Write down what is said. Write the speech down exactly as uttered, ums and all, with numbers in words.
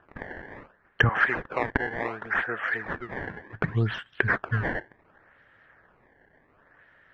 Don't feel comfortable on the surface. It was disgusting.